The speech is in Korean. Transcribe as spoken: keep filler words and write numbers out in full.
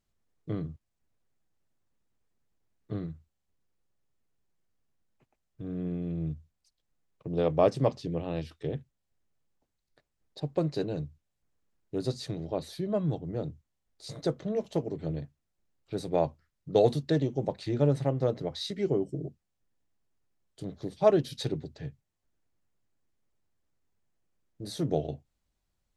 음, 음, 음. 그럼 내가 마지막 질문 하나 해줄게. 첫 번째는 여자친구가 술만 먹으면 진짜 폭력적으로 변해. 그래서 막 너도 때리고 막 길 가는 사람들한테 막 시비 걸고 좀 그 화를 주체를 못해. 근데 술 먹어.